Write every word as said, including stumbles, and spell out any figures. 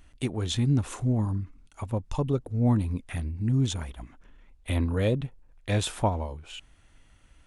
It was in the form of a public warning and news item, and read as follows.